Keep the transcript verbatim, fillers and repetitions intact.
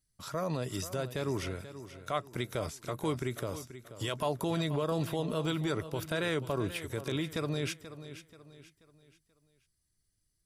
Охрана и сдать оружие. Как приказ? Какой приказ? Я полковник барон фон Адельберг. Повторяю, поручик, это литерные...